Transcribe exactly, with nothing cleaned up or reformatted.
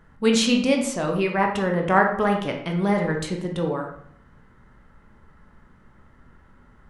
When she did so, he wrapped her in a dark blanket and led her to the door.